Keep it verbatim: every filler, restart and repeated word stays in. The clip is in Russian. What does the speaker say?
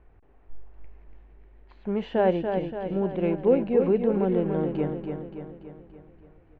смешарики мудрые боги выдумали ноги.